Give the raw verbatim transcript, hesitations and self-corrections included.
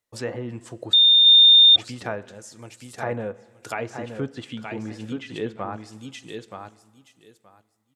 sehr heldenfokussiert. Man spielt halt, also man spielt keine dreißig, vierzig Figuren, wie es in Legion ist. Man hat